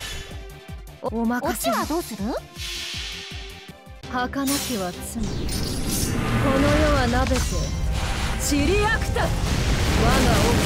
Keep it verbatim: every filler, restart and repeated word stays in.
おまかせ。オチはどうする？儚きは罪。この世はなべて散りあくた。我が